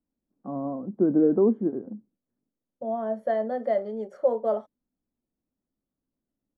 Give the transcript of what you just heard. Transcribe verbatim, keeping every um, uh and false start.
嗯，对对，都是。哇塞，那感觉你错过了